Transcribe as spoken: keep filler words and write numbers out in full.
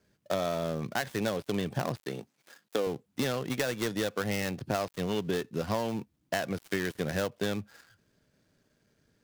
Um, actually, no, it's going to be in Palestine. So, you know, you got to give the upper hand to Palestine a little bit. The home atmosphere is going to help them.